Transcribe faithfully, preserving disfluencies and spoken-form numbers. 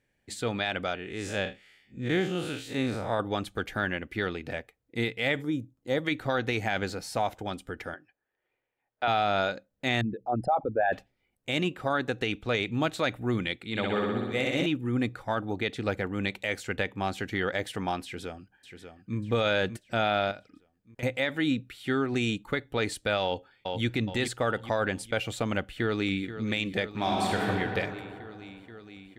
so mad about it is that there's no such thing as a hard once per turn in a purely deck. It, every every card they have is a soft once per turn. Uh, and on top of that, any card that they play, much like Runic, you know, where any Runic card will get you like a Runic extra deck monster to your extra monster zone. But uh, every purely quick play spell, you can discard a card and special summon a purely main deck monster from your deck.